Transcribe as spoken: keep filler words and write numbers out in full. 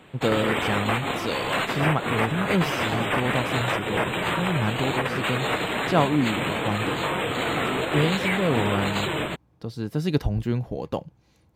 的讲者其实蛮有，大概二十多到三十多，但是蛮多都是跟教育有关的。原因是因为我们都是这是一个童军活动，